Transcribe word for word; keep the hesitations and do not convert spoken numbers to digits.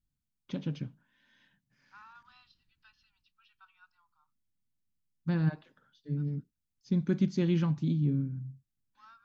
Ciao, ciao, ciao. Ah ouais, je l'ai vu passer, mais du coup, j'ai pas regardé encore. Bah, du coup, c'est c'est une petite série gentille. euh.